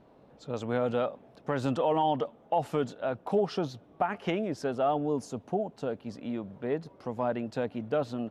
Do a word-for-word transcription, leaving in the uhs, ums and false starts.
So as we heard, uh, President Hollande offered uh, cautious backing. He says, I will support Turkey's E U bid, providing Turkey doesn't